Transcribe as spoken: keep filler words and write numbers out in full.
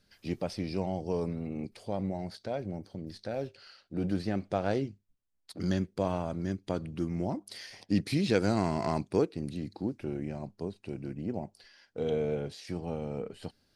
J'ai passé genre euh, trois mois en stage, mon premier stage. Le deuxième, pareil, même pas, même pas deux mois. Et puis, j'avais un, un pote, il me dit, écoute, euh, il y a un poste de libre euh, sur, euh, sur